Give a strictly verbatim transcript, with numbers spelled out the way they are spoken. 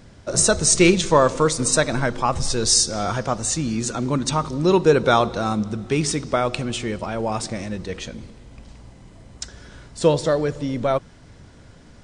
Set the stage for our first and second hypothesis, uh, hypotheses. I'm going to talk a little bit about um, the basic biochemistry of ayahuasca and addiction. So I'll start with the bio